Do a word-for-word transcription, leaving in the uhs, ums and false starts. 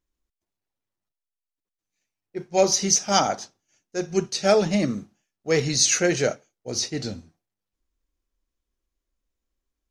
It was his heart that would tell him where his treasure was hidden.